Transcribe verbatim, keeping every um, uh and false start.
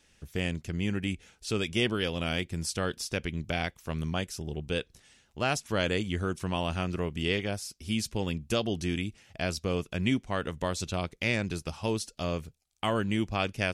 fan community so that Gabriel and I can start stepping back from the mics a little bit. Last Friday, you heard from Alejandro Villegas. He's pulling double duty as both a new part of Barca Talk and as the host of our new podcast,